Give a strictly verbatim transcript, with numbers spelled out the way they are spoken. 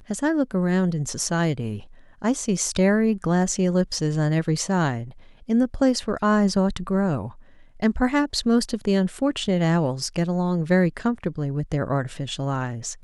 As I look around in society, I see starry, glassy ellipses on every side, in the place where eyes ought to grow, and perhaps most of the unfortunate owls get along very comfortably with their artificial eyes.